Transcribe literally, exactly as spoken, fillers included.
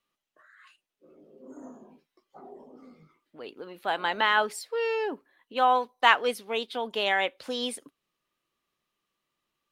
Wait, let me find my mouse. Woo! Y'all, that was Rachel Garrett. Please